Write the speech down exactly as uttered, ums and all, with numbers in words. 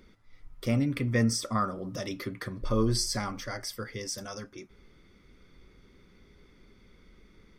Cannon convinced Arnold that he could compose soundtracks for his and other people.